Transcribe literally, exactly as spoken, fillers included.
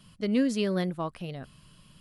The New Zealand volcano.